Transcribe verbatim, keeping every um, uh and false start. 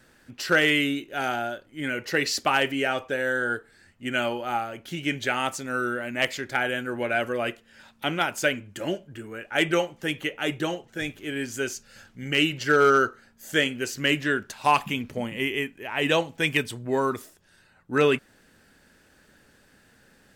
Trey, uh, you know, Trey Spivey out there, you know, uh, Keegan Johnson or an extra tight end or whatever. Like, I'm not saying don't do it. I don't think it, I don't think it is this major thing, this major talking point. It, it, I don't think it's worth really